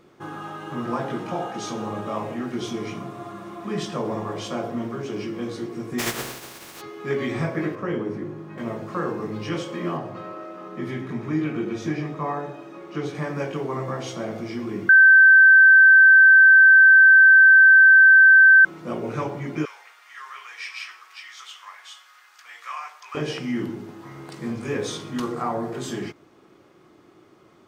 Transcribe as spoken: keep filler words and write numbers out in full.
I would like to talk to someone about your decision. Please tell one of our staff members as you exit the theater. They'd be happy to pray with you in our prayer room just beyond. If you've completed a decision card, just hand that to one of our staff as you leave. That will help you build your relationship with Jesus Christ. May God bless you in this, your hour decision.